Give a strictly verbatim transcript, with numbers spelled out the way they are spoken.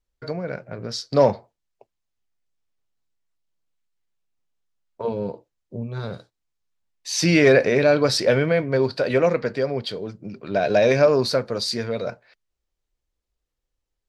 ¿Cómo era? Algo así. No, o una... Sí, era, era algo así. A mí me, me gusta, yo lo repetía mucho. ul- La, la he dejado de usar, pero sí es verdad.